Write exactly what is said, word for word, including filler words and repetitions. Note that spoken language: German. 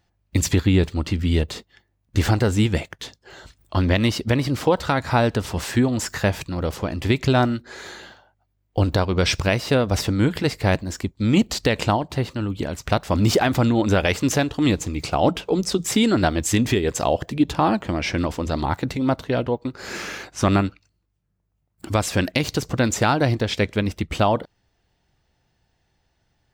inspiriert, motiviert, die Fantasie weckt. Und wenn ich, wenn ich einen Vortrag halte vor Führungskräften oder vor Entwicklern und darüber spreche, was für Möglichkeiten es gibt mit der Cloud-Technologie als Plattform, nicht einfach nur unser Rechenzentrum jetzt in die Cloud umzuziehen und damit sind wir jetzt auch digital, können wir schön auf unser Marketingmaterial drucken, sondern was für ein echtes Potenzial dahinter steckt, wenn ich die Cloud